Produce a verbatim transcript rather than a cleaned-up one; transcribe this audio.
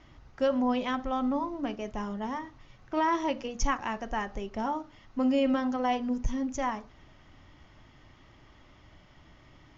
cứ môi áp lo nông mấy cái tàu ra Kla hay cái chắc à cái ta tây cao mà người mang cái lại nụ than chạy